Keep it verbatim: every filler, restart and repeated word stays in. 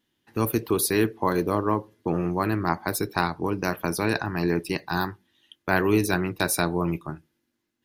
اهداف توسعه پایدار را به عنوان مبحث تحول در فضای عملیاتی امن بر روی زمین تصور می‌کنیم.